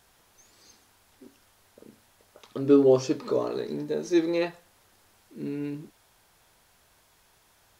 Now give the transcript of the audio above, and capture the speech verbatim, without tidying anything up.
Było szybko, ale intensywnie.